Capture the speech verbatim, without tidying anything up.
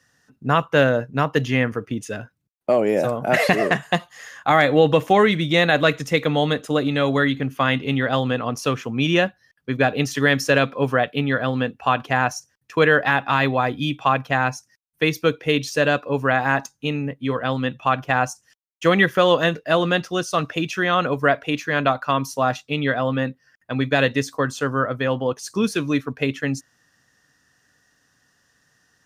not the not the jam for pizza. Oh, yeah, so. Absolutely. All right. Well, before we begin, I'd like to take a moment to let you know where you can find In Your Element on social media. We've got Instagram set up over at In Your Element Podcast, Twitter at I Y E Podcast, Facebook page set up over at In Your Element Podcast. Join your fellow elementalists on Patreon over at patreon.com slash In Your Element. And we've got a Discord server available exclusively for patrons.